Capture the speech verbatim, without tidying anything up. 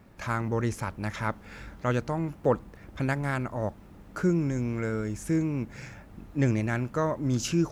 ทางบริษัทนะครับเราจะต้องปลดพนักงานออกครึ่งหนึ่งเลยซึ่งหนึ่งในนั้นก็มีชื่อ